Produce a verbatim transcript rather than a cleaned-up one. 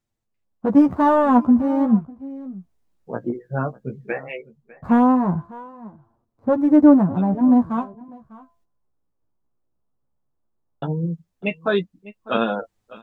สวัสดีค่ะคุณพิมพ์สวัสดีครับคุณแป้งค่ะช่วงนี้ได้ดูหนังอะไรบ้างไหมคะยังไม่ค่อยเอ่อ